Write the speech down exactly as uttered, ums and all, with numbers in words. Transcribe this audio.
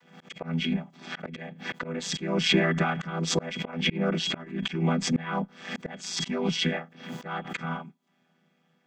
Bongino. Again, go to Skillshare.com slash Bongino to start your two months now. That's Skillshare dot com.